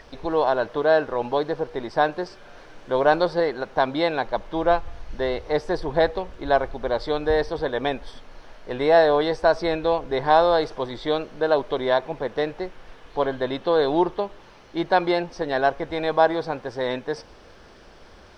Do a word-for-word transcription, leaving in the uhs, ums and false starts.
a la altura del romboide fertilizantes, lográndose también la captura de este sujeto y la recuperación de estos elementos. El día de hoy está siendo dejado a disposición de la autoridad competente por el delito de hurto y también señalar que tiene varios antecedentes